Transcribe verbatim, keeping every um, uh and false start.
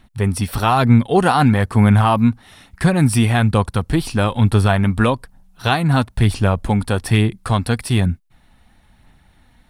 Wenn Sie Fragen oder Anmerkungen haben, können Sie Herrn Doktor Pichler unter seinem Blog reinhard pichler punkt a t kontaktieren.